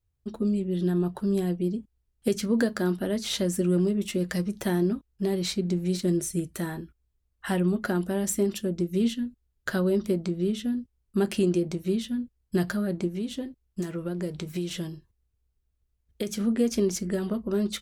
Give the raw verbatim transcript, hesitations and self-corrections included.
nkumi ibiri na makumi abiri, ekibuga Kampala kishazirwemu ebicweka bitaano narishi divisions itaano. Harimu Kampala Central Division, Kawempe Division, Makindye Division, Nakawa Division na Rubaga Division. Ekibuga eki nikigambwa kuba